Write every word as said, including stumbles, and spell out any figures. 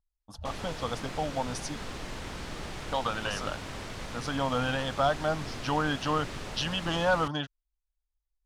C'est parfait, tu vas rester pauvre, mon esti. Ils ont donné l'impact. C'est ça, ils ont donné l'impact, man. Joey, Joey, Jimmy Briand va venir